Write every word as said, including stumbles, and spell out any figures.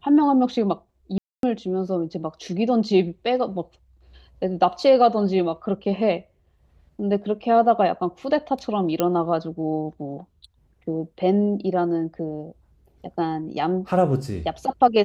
한 명 한 명씩 막 이름을 주면서 이제 막 죽이던지 빼가 막 납치해 가던지 막 그렇게 해. 근데 그렇게 하다가 약간 쿠데타처럼 일어나 가지고 뭐 그 벤이라는 그 약간 얌 할아버지. 얍삽하게